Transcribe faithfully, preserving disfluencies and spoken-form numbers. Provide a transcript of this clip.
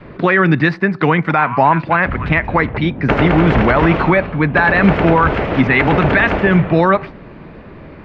Player in the distance going for that bomb plant, but can't quite peek because Ziwoo's well equipped with that M four. He's able to best him. Borup